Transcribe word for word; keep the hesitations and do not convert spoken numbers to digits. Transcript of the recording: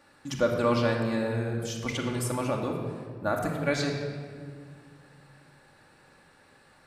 liczbę wdrożeń wśród poszczególnych samorządów. No a w takim razie